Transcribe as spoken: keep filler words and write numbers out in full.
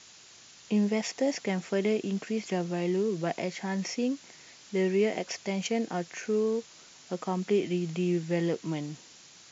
investors can further increase their value by enhancing the rear extension or through A complete redevelopment